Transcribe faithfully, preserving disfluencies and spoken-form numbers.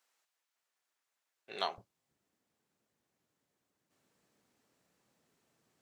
Não.